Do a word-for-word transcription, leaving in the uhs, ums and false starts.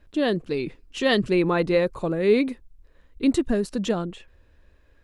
"Gently, gently, my dear colleague," interposed the judge.